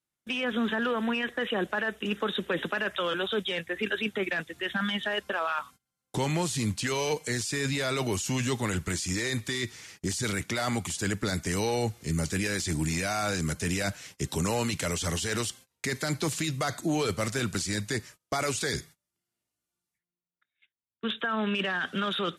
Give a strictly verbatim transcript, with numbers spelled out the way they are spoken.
Días, un saludo muy especial para ti y por supuesto para todos los oyentes y los integrantes de esa mesa de trabajo. ¿Cómo sintió ese diálogo suyo con el presidente, ese reclamo que usted le planteó en materia de seguridad, en materia económica, los arroceros? ¿Qué tanto feedback hubo de parte del presidente para usted? Gustavo, mira, nosotros